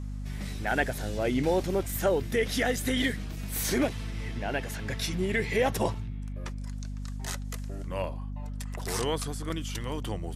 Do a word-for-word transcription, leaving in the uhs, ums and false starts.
ナナカさんは妹の草を溺愛している。つまりナナカさんが気に入る部屋とは。なあ、これはさすがに違うと思う。